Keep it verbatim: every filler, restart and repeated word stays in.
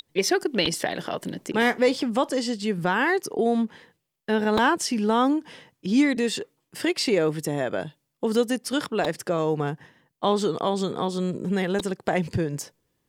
is ook het meest veilige alternatief. Maar weet je, wat is het je waard om een relatie lang hier dus frictie over te hebben? Of dat dit terug blijft komen als een, als een, als een nee, letterlijk pijnpunt?